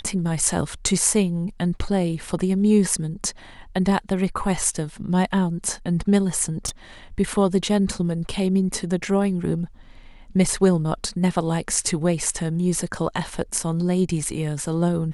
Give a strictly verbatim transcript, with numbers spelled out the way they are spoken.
accepting myself to sing and play for the amusement and at the request of my aunt and Millicent before the gentlemen came into the drawing-room. Miss Wilmot never likes to waste her musical efforts on ladies' ears alone,